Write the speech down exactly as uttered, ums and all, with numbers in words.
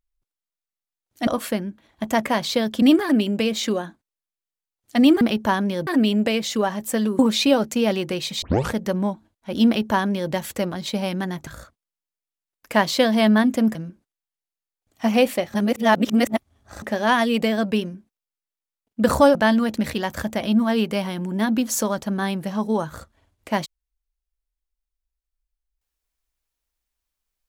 האופן, אתה כאשר אני מאמין בישוע. אני אי פעם נרדמים בישוע הצלוב. הוא הושיע אותי על ידי ששפך את דמו. האם אי פעם נרדפתם על שהאמנתך? כאשר האמנתם גם. ההפך, קרה על ידי רבים. בכל בלנו את מחילת חטאינו על ידי האמונה בבשורת המים והרוח. כאשר